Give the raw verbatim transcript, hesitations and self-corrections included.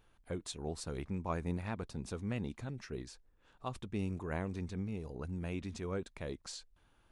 Oats are also eaten by the inhabitants of many countries, after being ground into meal and made into oat cakes.